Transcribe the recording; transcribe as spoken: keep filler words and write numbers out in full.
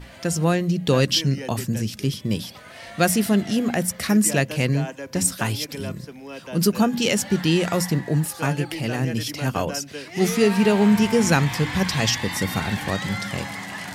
Das wollen die Deutschen offensichtlich nicht. Was sie von ihm als Kanzler kennen, das reicht ihnen. Und so kommt die S P D aus dem Umfragekeller nicht heraus, wofür wiederum die gesamte Parteispitze Verantwortung trägt.